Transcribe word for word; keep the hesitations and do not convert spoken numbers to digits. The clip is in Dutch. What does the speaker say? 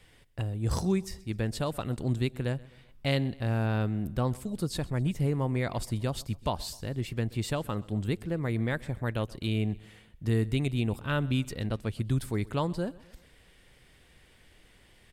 Uh, je groeit, je bent zelf aan het ontwikkelen. En um, dan voelt het zeg maar niet helemaal meer als de jas die past. Hè? Dus je bent jezelf aan het ontwikkelen, maar je merkt zeg maar dat in de dingen die je nog aanbiedt en dat wat je doet voor je klanten,